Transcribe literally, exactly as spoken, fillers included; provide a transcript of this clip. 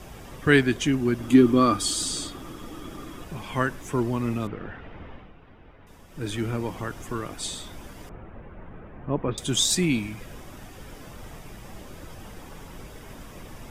Pray that you would give us a heart for one another as you have a heart for us. Help us to see